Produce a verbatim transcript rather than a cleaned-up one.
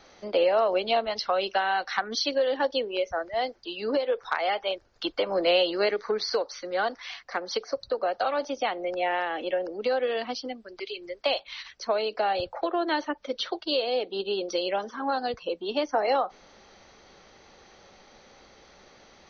인데요. 왜냐하면 저희가 감식을 하기 위해서는 유해를 봐야 되기 때문에 유해를 볼 수 없으면 감식 속도가 떨어지지 않느냐 이런 우려를 하시는 분들이 있는데 저희가 이 코로나 사태 초기에 미리 이제 이런 상황을 대비해서요.